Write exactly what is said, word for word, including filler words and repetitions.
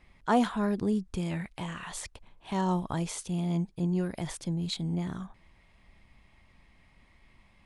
I hardly dare ask how I stand in your estimation now.